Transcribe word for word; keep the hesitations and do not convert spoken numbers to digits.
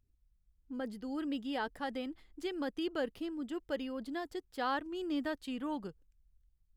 मजदूर मिगी आखा दे न जे मती बरखें मूजब परियोजना च चार म्हीनें दा चिर होग।